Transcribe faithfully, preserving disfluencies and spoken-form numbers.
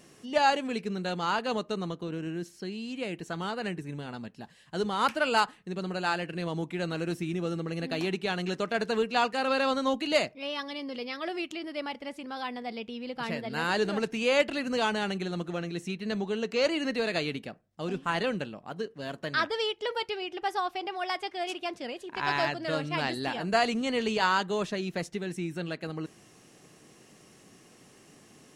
എല്ലാവരും വിളിക്കുന്നുണ്ടാകും. ആകെ മൊത്തം നമുക്ക് ഒരു ഒരു ശരിയായിട്ട് സമാധാനമായിട്ട് സിനിമ കാണാൻ പറ്റില്ല. അത് മാത്രമല്ല, ഇന്നിപ്പോ നമ്മുടെ ലാലേട്ടനെയും മമ്മൂക്കിയുടെ നല്ലൊരു സീന് വന്ന് നമ്മളിങ്ങനെ കൈയടിക്കുകയാണെങ്കിൽ തൊട്ടടുത്ത വീട്ടിലെ ആൾക്കാർ വരെ വന്ന് നോക്കില്ലേ? ഏയ് അങ്ങനെയൊന്നുമില്ല, ഞങ്ങൾ വീട്ടിലിരുന്ന് ഇതേമാതിരി സിനിമ കാണുന്നതല്ലേ, ടിവിയിൽ കാണുന്നതല്ലേ. എന്നാലും നമ്മൾ തിയേറ്ററിൽ ഇരുന്ന് കാണുകയാണെങ്കിൽ നമുക്ക് വേണമെങ്കിൽ സീറ്റിന്റെ മുകളിൽ കയറി ഇരുന്നിട്ട് വരെ കൈയടിക്കാം. ആ ഒരു ഹരം ഉണ്ടല്ലോ, അത് വേറെ തന്നെ. അത് വീട്ടിലും പറ്റും. വീട്ടിലിപ്പോ സോഫേന്റെ മുകളിലാച്ച കയറി ഇരിക്കാൻ ചെറിയ ചീറ്റല്ല. എന്തായാലും ഇങ്ങനെയുള്ള ഈ ആഘോഷ ഈ ഫെസ്റ്റിവൽ സീസണിലൊക്കെ നമ്മൾ